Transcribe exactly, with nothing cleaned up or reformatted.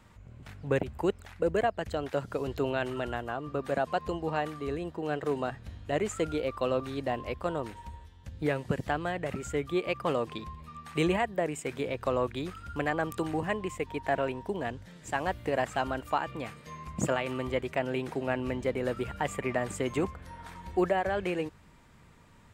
Berikut beberapa contoh keuntungan menanam beberapa tumbuhan di lingkungan rumah dari segi ekologi dan ekonomi. Yang pertama dari segi ekologi. Dilihat dari segi ekologi, menanam tumbuhan di sekitar lingkungan sangat terasa manfaatnya. Selain menjadikan lingkungan menjadi lebih asri dan sejuk, udara di lingkungan